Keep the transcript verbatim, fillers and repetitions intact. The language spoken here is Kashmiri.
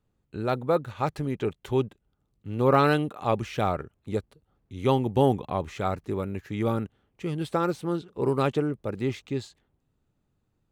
لگ بگ ہتھَ میٹر تھوٚد نوٗراننگ آبشار، یَتھ یونگ بونگ آبشار تہِ وننہٕ چھُ یِوان، چھُ ہندوستانَس منٛز اروناچل پردیش کِس